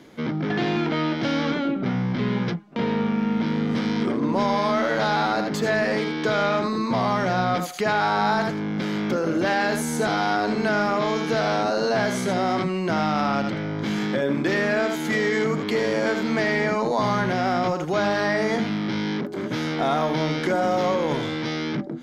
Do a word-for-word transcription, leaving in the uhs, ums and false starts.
The more I take, the more I've got. The less I know, the less I'm not. And if you give me a worn out way, I won't go.